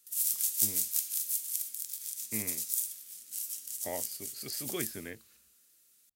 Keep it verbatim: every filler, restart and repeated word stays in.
うん。うん。あ、す、す、すごいですよね。